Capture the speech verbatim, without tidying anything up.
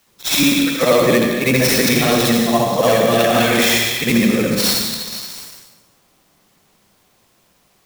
Cheap, crowded, inner-city housing occupied by Irish immigrants.